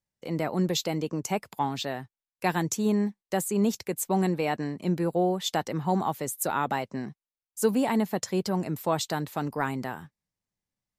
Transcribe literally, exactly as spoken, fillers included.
In der unbeständigen Tech-Branche. Garantien, dass Sie nicht gezwungen werden, im Büro statt im Homeoffice zu arbeiten. Sowie eine Vertretung im Vorstand von Grindr.